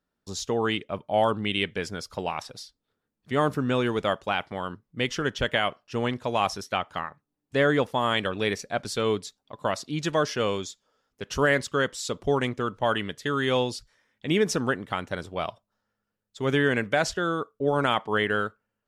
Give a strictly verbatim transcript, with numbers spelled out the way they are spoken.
the story of our media business, Colossus. If you aren't familiar with our platform, make sure to check out join colossus dot com. There you'll find our latest episodes across each of our shows, the transcripts, supporting third-party materials, and even some written content as well. So whether you're an investor or an operator,